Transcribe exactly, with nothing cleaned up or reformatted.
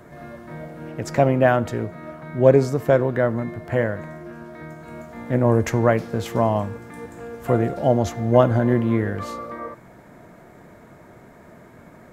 It's coming down to, what is the federal government prepared in order to right this wrong for the almost one hundred years